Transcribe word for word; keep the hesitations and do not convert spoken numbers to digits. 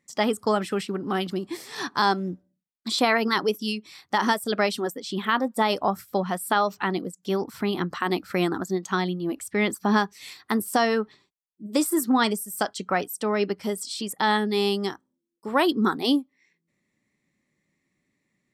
today's call. I'm sure she wouldn't mind me um, sharing that with you, that her celebration was that she had a day off for herself and it was guilt-free and panic-free, and that was an entirely new experience for her. And so this is why this is such a great story, because she's earning great money